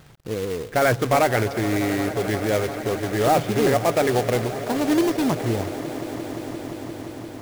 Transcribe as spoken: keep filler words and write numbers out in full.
Ε... Καλά, εσύ το παράκανες το δύο χιλιάδες δύο. Άσου, έλεγα πάντα λίγο πρέπει. Καλά, δεν είμαι και μακριά.